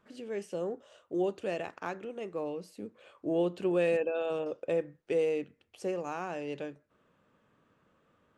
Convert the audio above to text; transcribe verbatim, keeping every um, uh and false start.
de diversão, o outro era agronegócio, o outro era, é, é, sei lá, era